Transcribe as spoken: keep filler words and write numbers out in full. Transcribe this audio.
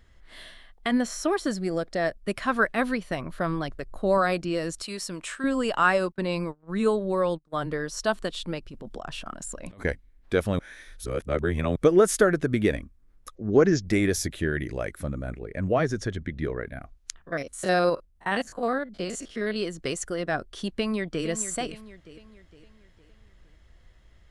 And the sources we looked at, they cover everything from like the core ideas to some truly eye-opening, real-world blunders, stuff that should make people blush, honestly. Okay, definitely. So, you know, but let's start at the beginning. What is data security like fundamentally, and why is it such a big deal right now? Right. So at its core, data security is basically about keeping your data safe.